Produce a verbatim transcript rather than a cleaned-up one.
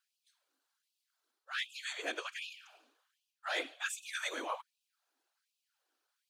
Right? You maybe had to look at you. Right? That's the kind of thing we want.